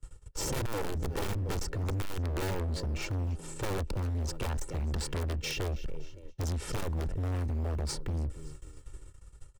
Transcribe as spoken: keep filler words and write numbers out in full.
Suddenly the big bisque man rose and shone full upon his ghastly and distorted shape as he fled with more than mortal speed.